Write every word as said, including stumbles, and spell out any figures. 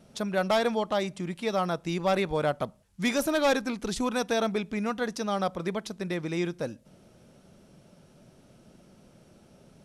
രണ്ടായിരം വോട്ടായി ചുരുക്കിയതാണ് തീവാറിയ പോരാട്ടം. വികസന കാര്യത്തിൽ തൃശൂരിനെ തേറമ്പിൽ പിന്നോട്ടടിച്ചെന്നാണ് പ്രതിപക്ഷത്തിന്റെ വിലയിരുത്തൽ.